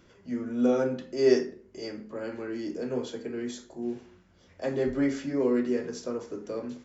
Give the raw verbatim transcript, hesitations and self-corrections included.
you learnt it in primary uh no secondary school and they brief you already at the start of the term